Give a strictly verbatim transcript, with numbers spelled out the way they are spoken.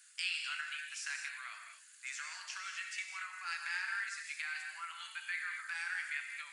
eight underneath the second row. These are all Trojan T one oh five batteries. If you guys want a little bit bigger of a battery, if you have to go